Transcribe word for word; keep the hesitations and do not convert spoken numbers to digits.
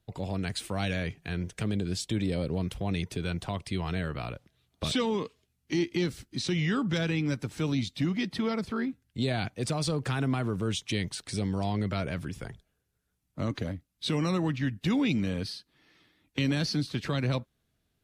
alcohol next Friday and come into the studio at one twenty to then talk to you on air about it. But, so if so, you're betting that the Phillies do get two out of three? Yeah, it's also kind of my reverse jinx because I'm wrong about everything. Okay. So in other words, you're doing this in essence to try to help